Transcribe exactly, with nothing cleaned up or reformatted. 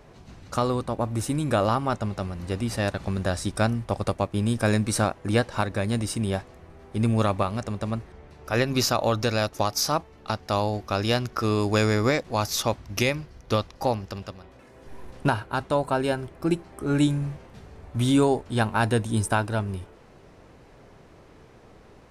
Kalau top up di sini nggak lama teman-teman, jadi saya rekomendasikan toko top up ini. Kalian bisa lihat harganya di sini ya. Ini murah banget teman-teman. Kalian bisa order lewat WhatsApp atau kalian ke w w w titik whatshopgame titik com teman-teman. Nah, atau kalian klik link bio yang ada di Instagram nih.